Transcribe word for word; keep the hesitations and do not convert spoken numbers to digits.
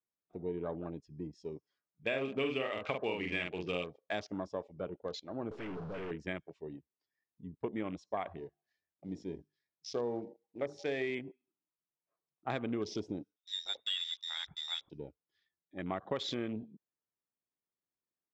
the way that I want it to be. So that, those are a couple of examples of asking myself a better question. I want to think of a better example for you. You put me on the spot here. Let me see. So let's say I have a new assistant today. And my question